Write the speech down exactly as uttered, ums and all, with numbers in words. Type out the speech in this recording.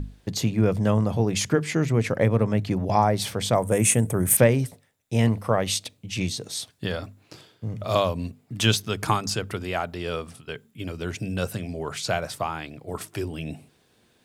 But so you have known the Holy Scriptures, which are able to make you wise for salvation through faith in Christ Jesus. Yeah. Mm-hmm. Um, just the concept or the idea of, that, you know, there's nothing more satisfying or filling